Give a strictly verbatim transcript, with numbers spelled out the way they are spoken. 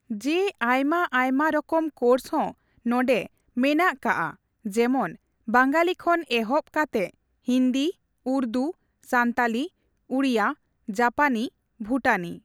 ᱡᱮ ᱟᱭᱢᱟ ᱟᱭᱢᱟ ᱨᱚᱠᱚᱢ ᱠᱳᱨᱥ ᱦᱚᱸ ᱱᱚᱰᱮ ᱢᱮᱱᱟᱜ ᱠᱟᱜᱼᱟ ᱡᱮᱢᱚᱱ ᱵᱟᱝᱟᱞᱤ ᱠᱷᱚᱱ ᱮᱦᱚᱵ ᱠᱟᱛᱮᱜ ᱦᱤᱱᱫᱤ, ᱩᱨᱫᱩ, ᱥᱟᱱᱛᱟᱞᱤ, ᱩᱲᱤᱭᱟ, ᱡᱟᱯᱟᱱᱤ, ᱵᱷᱩᱴᱟᱱᱤ᱾